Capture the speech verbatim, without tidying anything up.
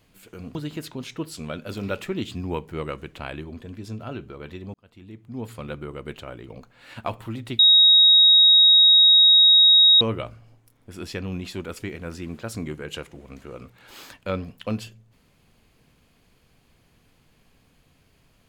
muss ich jetzt kurz stutzen, weil also natürlich nur Bürgerbeteiligung, denn wir sind alle Bürger. Die Demokratie lebt nur von der Bürgerbeteiligung. Auch Politik Bürger. Es ist ja nun nicht so, dass wir in einer Sieben-Klassen-Gesellschaft wohnen würden. Und